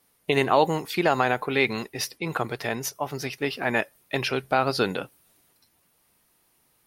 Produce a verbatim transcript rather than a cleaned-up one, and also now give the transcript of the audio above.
In den Augen vieler meiner Kollegen ist Inkompetenz offensichtlich eine entschuldbare Sünde.